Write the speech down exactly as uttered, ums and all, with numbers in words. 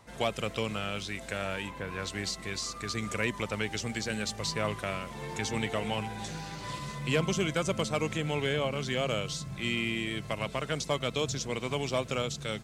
quatre tones i que, i que ja has vist que és, que és increïble també, que és un disseny especial que, que és únic al món. I hi ha possibilitats de passar-ho aquí molt bé hores i hores, i per la part que ens toca a tots i sobretot a vosaltres, que